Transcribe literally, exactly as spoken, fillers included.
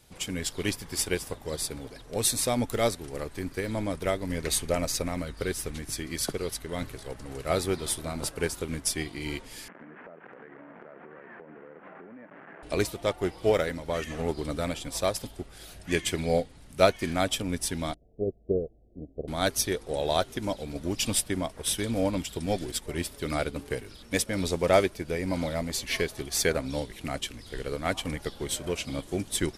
općine iskoristiti sredstva koja se nude. Osim samog razgovora o tim temama, drago mi je da su danas sa nama i predstavnici iz Hrvatske banke za obnovu i razvoj, da su danas predstavnici i ali isto tako i Pora ima važnu ulogu na današnjem sastanku gdje ćemo dati načelnicima informacije o alatima, o mogućnostima, o svemu onom što mogu iskoristiti u narednom periodu. Ne smijemo zaboraviti da imamo, ja mislim, šest ili sedam novih načelnika i gradonačelnika koji su došli na funkciju